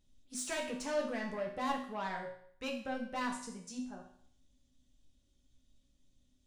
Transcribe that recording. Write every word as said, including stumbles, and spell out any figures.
You strike a telegram boy, Baddock wire, big bug bass to the depot.